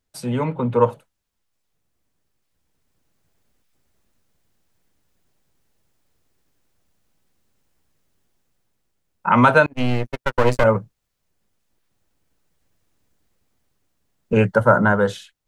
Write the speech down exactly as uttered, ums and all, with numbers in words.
نفس اليوم كنت رحت. عامة دي فكرة كويسة أوي. اتفقنا يا باشا.